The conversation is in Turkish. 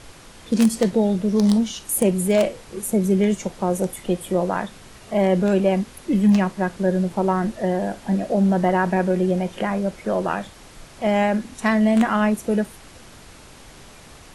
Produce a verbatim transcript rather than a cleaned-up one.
pirinçle doldurulmuş sebze sebzeleri çok fazla tüketiyorlar. Ee, böyle üzüm yapraklarını falan e, hani onunla beraber böyle yemekler yapıyorlar. Ee, kendilerine ait böyle